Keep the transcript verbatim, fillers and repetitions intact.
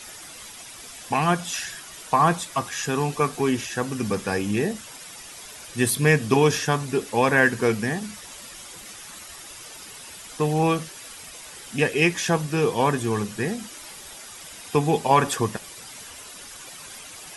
पांच पांच अक्षरों का कोई शब्द बताइए जिसमें दो शब्द और ऐड कर दें तो वो, या एक शब्द और जोड़ दें तो वो और छोटा